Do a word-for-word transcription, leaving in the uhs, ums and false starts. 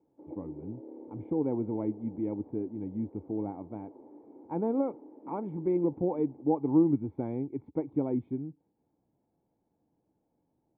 Roman. I'm sure there was a way you'd be able to, you know, use the fallout of that. And then look, I'm just being reported what the rumors are saying. It's speculation.